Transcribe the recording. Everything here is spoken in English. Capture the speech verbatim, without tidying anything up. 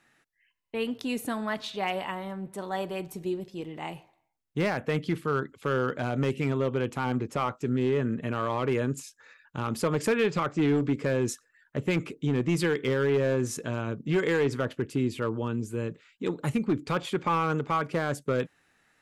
Thank you so much, Jay. I am delighted to be with you today. Yeah, thank you for for uh, making a little bit of time to talk to me and, and our audience. Um, so I'm excited to talk to you because I think, you know, these are areas, uh, your areas of expertise are ones that, you know, I think we've touched upon on the podcast, but